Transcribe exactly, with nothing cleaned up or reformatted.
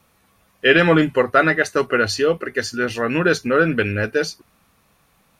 Era molt important aquesta operació perquè si les ranures no eren ben netes...